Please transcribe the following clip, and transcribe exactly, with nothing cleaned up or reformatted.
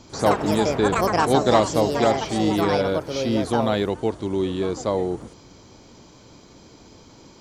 sau cum este Ogra sau chiar și, și zona aeroportului sau